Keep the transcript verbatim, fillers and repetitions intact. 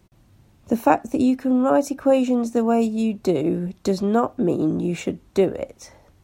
The fact that you can write equations the way you do does not mean you should do it.